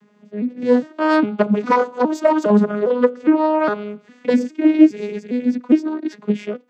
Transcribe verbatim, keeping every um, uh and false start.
Yeah, but we got some songs on the look through. It's easy, it's easy, quiz, it's quiz.